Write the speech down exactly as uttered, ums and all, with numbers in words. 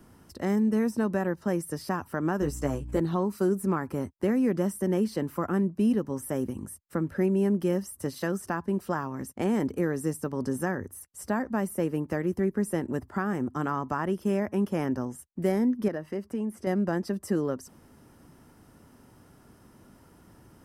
And there's no better place to shop for Mother's Day than Whole Foods Market. They're your destination for unbeatable savings. From premium gifts to show-stopping flowers and irresistible desserts. Start by saving thirty-three percent with Prime on all body care and candles. Then get a fifteen stem bunch of tulips